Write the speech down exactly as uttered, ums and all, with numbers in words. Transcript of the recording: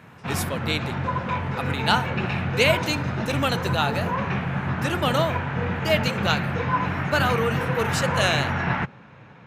is for dating. அப்படினா dating திருமணத்துக்காக, திருமணம் datingக்காக. பட் அவர் ஒரு ஒரு விஷயத்தை